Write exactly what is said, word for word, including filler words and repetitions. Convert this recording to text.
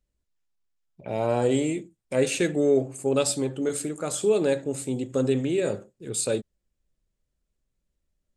Aí, aí chegou, foi o nascimento do meu filho caçula, né? Com o fim de pandemia, eu saí